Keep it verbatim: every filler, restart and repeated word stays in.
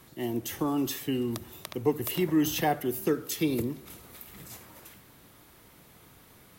and turn to the book of Hebrews chapter thirteen.